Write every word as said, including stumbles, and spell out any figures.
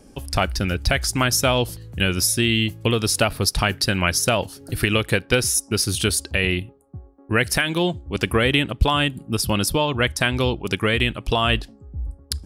typed in the text myself, you know, the C, all of the stuff was typed in myself. If we look at this, this is just a rectangle with a gradient applied. This one as well, rectangle with a gradient applied.